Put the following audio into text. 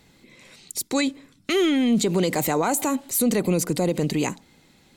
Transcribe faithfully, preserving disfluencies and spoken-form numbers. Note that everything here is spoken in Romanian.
Spui, mmm, ce bună e cafeaua asta, sunt recunoscătoare pentru ea.